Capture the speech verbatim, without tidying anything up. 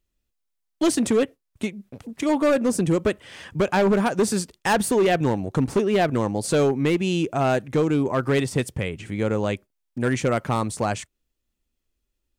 listen to it. Go go ahead and listen to it, but but I would this is absolutely abnormal, completely abnormal. So maybe uh, go to our greatest hits page. If you go to like nerdyshow dot com slash